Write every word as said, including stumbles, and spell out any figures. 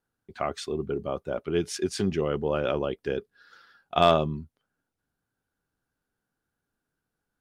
He talks a little bit about that, but it's it's enjoyable. I, I liked it. Um,